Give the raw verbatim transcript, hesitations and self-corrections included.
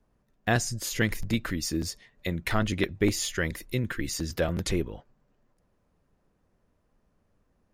Acid strength decreases and conjugate base strength increases down the table.